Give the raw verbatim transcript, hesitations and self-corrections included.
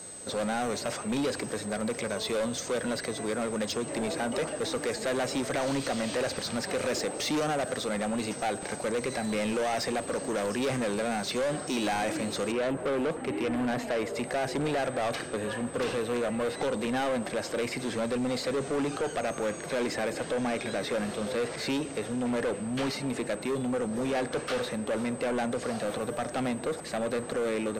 Zona o estas familias que presentaron declaraciones fueron las que tuvieron algún hecho victimizante, puesto que esta es la cifra únicamente de las personas que recepciona la personería municipal. Recuerde que también lo hace la Procuraduría General de la Nación y la Defensoría del Pueblo, que tienen una estadística similar, dado que pues, es un proceso, digamos, coordinado entre las tres instituciones del Ministerio Público para poder realizar esta toma de declaración. Entonces, sí, es un número muy significativo, un número muy alto porcentualmente hablando frente a otros departamentos. Estamos dentro de los departamentos